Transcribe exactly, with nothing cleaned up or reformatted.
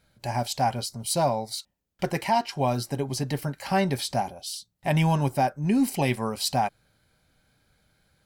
to have status themselves, but the catch was that it was a different kind of status. Anyone with that new flavor of status